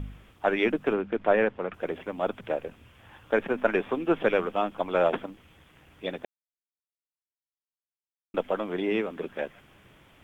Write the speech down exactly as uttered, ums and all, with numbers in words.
அதை எடுக்கிறதுக்கு தயாரிப்பாளர் கடைசியில் மறுத்துட்டாரு. கடைசியில் தன்னுடைய சொந்த செலவில் தான் கமலஹாசன் எனக்கு அந்த படம் வெளியே வந்திருக்காரு.